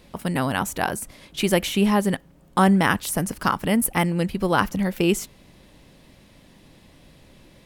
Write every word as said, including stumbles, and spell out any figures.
when no one else does. She's like, she has an unmatched sense of confidence. And when people laughed in her face,